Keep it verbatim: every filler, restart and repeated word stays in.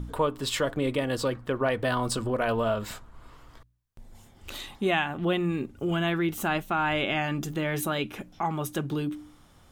quote that struck me again as like the right balance of what I love. Yeah, when when I read sci-fi and there's like almost a blue